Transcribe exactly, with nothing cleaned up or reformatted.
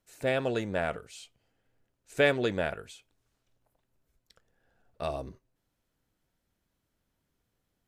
Family matters. Family matters. Um,